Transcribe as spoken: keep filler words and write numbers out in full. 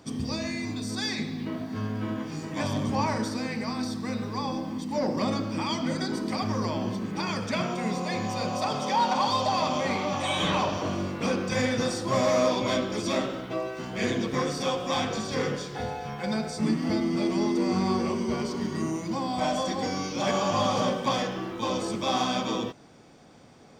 It's plain to see. Yes, the choir sang I Surrender All. Squirrel run up Howard Noonan's coveralls. Howard jumped to his feet and said, "Some's got a hold on me now." The day the squirrel went berserk in the first self-righteous church, and that sleeping little town of Pascagoula, Pascagoula, a fight for survival.